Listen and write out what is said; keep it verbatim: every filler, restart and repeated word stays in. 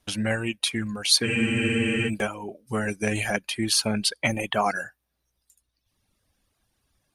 was married to Mercedes Lindo, where they had two sons and a daughter.